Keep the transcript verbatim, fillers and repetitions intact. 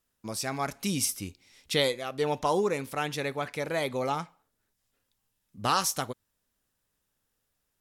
Ma siamo artisti. Cioè, abbiamo paura a infrangere qualche regola? Basta.